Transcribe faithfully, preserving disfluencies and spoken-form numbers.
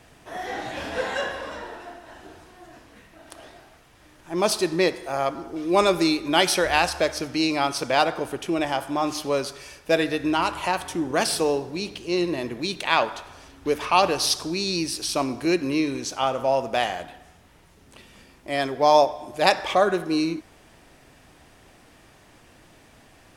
I must admit, uh, one of the nicer aspects of being on sabbatical for two and a half months was that I did not have to wrestle week in and week out with how to squeeze some good news out of all the bad. And while that part of me